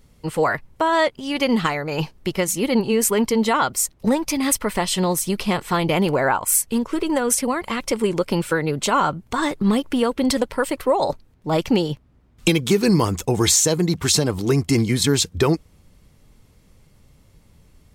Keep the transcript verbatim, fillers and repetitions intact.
for. But you didn't hire me because you didn't use LinkedIn Jobs. LinkedIn has professionals you can't find anywhere else, including those who aren't actively looking for a new job, but might be open to the perfect role, like me. In a given month, over seventy percent of LinkedIn users don't